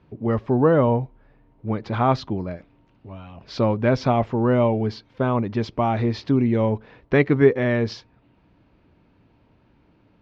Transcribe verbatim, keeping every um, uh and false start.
where Pharrell went to high school at. Wow. So that's how Pharrell was founded, just by his studio. Think of it as